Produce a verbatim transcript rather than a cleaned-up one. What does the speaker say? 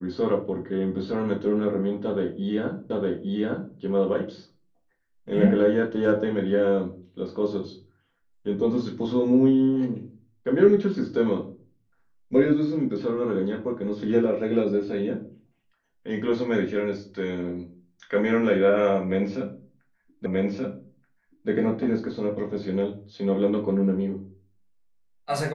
supervisora porque empezaron a meter una herramienta de I A, la de I A llamada Vibes, en la que ¿Eh? la I A te, ya te medía las cosas. Y entonces se puso muy... Cambiaron mucho el sistema. Varias veces me empezaron a regañar porque no seguía las reglas de esa I A. E incluso me dijeron, este, cambiaron la idea mensa, de mensa, de que no tienes que sonar profesional, sino hablando con un amigo. O sea,